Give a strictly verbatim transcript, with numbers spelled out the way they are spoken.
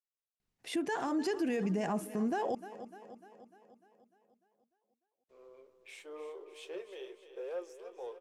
Şurada amca duruyor bir de aslında. O... Şu şey mi? Beyazlı mı o?